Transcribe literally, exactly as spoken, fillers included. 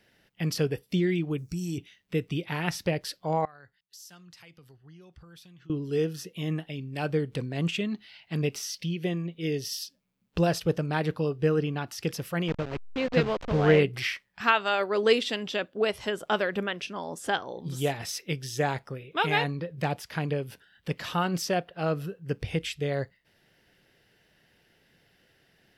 And so the theory would be that the aspects are some type of real person who lives in another dimension, and that Steven is blessed with a magical ability, not schizophrenia, but like he's able to bridge. Like, have a relationship with his other dimensional selves. Yes, exactly. Okay. And that's kind of the concept of the pitch there.